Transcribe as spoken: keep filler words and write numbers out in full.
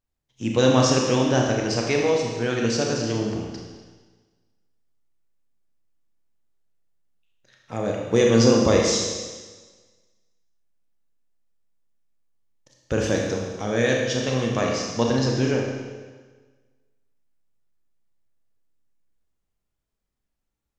Y podemos hacer preguntas hasta que lo saquemos. El primero que lo saca se lleva un punto. A ver, voy a pensar un país. Perfecto. A ver, ya tengo mi país. ¿Vos tenés el tuyo?